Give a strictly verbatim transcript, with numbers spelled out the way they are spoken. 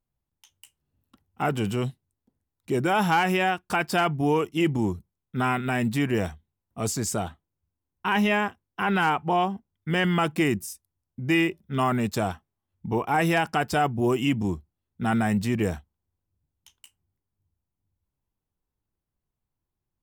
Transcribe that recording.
Ajụjụ: Kedu aha ahịa kacha buo ibu na Naịjirịa? Ọsịsa: ahịa a na-akpọ Main Market dị n'Ọnịcha bụ ahịa kacha buo ibu na Naịjirịa.